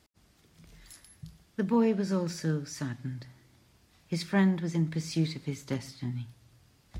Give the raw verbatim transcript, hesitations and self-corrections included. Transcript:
The boy was also saddened. His friend was in pursuit of his destiny.